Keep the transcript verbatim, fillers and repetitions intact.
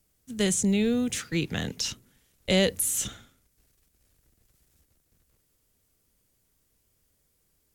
this new treatment. It's